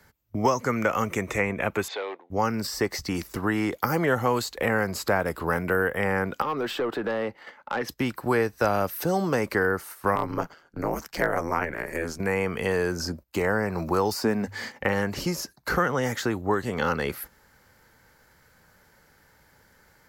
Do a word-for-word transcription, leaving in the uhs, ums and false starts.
Welcome to Uncontained episode one sixty-three. I'm your host, Aaron Static Render, and on the show today, I speak with a filmmaker from North Carolina. His name is Garin Wilson, and he's currently actually working on a